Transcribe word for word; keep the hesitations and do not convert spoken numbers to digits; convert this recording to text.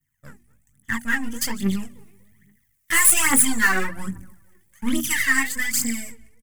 حتما میگه چجوری؟ قضیه از این قرار بود پولی که خرج نشه